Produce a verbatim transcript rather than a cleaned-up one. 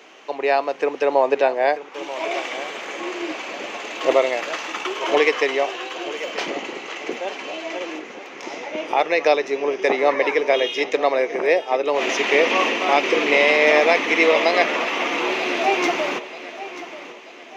முடியாமல் திரும்ப திரும்ப வந்துட்டாங்க. பாருங்கள், உங்களுக்கே தெரியும் அருணை காலேஜ் உங்களுக்கு தெரியும், மெடிக்கல் காலேஜ் திருவண்ணாமலை இருக்குது. அதில் ஒரு விசிட்டு பார்த்து நேராக கிரிவலம் தாங்க.